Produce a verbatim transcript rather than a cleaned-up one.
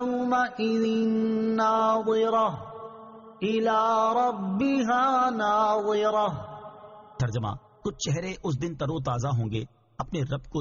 يومئذ ناظرة إلى ربها ناظرة। तर्जमा, कुछ चेहरे उस दिन तरोताजा होंगे, अपने रब को